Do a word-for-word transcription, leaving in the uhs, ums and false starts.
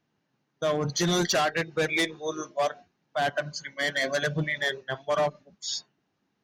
The original charted Berlin wool work patterns remain available in a number of books.